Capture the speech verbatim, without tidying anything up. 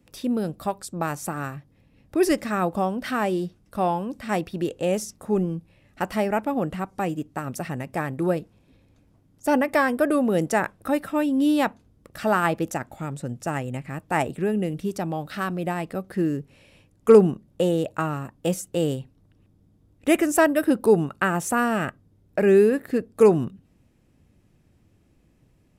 ที่เมืองคอกซ์บาซาร์ผู้สื่อข่าวของไทยของไทย พี บี เอส คุณหทัยรัตน์ พหลทัพไปติดตามสถานการณ์ด้วยสถานการณ์ก็ดูเหมือนจะค่อยๆเงียบคลายไปจากความสนใจนะคะแต่อีกเรื่องนึงที่จะมองข้ามไม่ได้ก็คือกลุ่ม เอ อาร์ เอส เอ เรียกสั้นๆก็คือกลุ่ม อาร์ เอส เอ หรือคือกลุ่ม